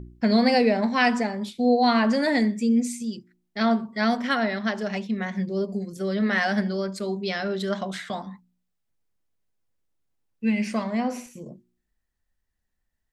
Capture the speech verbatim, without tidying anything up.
很多那个原画展出，哇，真的很精细。然后，然后看完原画之后还可以买很多的谷子，我就买了很多的周边啊，因为我觉得好爽，对，爽的要死。